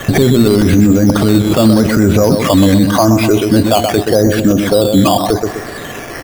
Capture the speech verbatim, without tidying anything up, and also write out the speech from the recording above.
Cognitive illusions include some which result from the unconscious misapplication of certain opposites